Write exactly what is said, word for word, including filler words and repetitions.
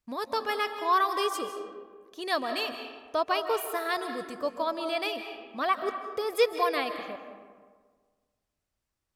म तपाईँलाई कराउँदैछु किनभने तपाईँको सहानुभूतिको कमीले नै मलाई उत्तेजित बनाएको हो।